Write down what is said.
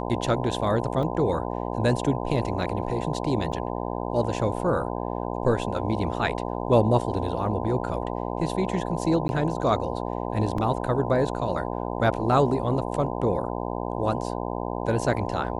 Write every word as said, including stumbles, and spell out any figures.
He chugged as far as the front door and then stood panting like an impatient steam engine, while the chauffeur, a person of medium height, well muffled in his automobile coat, his features concealed behind his goggles, and his mouth covered by his collar, rapped loudly on the front door, once, then a second time.